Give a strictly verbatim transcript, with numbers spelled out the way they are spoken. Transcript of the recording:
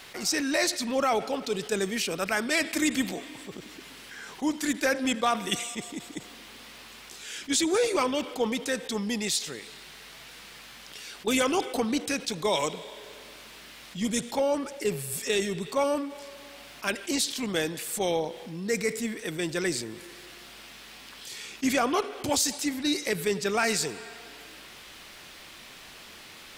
He said, lest tomorrow I will come to the television that I met three people who treated me badly. You see, when you are not committed to ministry, when you are not committed to God, you become a, uh, you become an instrument for negative evangelism. If you are not positively evangelizing,